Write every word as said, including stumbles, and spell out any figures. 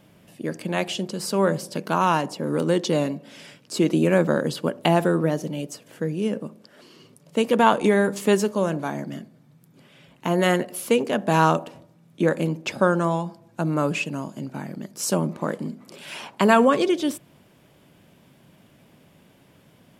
Your connection to source, to God, to religion, to the universe, whatever resonates for you. Think about your physical environment. And then think about your internal emotional environment. So important. And I want you to just